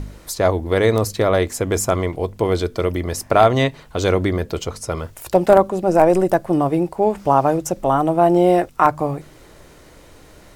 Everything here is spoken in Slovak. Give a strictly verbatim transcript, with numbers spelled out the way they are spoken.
vzťahu k verejnosti, ale aj k sebe samým odpoveď, že to robíme správne a že robíme to, čo chceme. V tomto roku sme zaviedli takú novinku, plávajúce plánovanie. Ako